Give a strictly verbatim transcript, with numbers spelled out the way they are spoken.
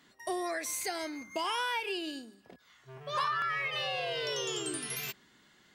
Or somebody. Barney!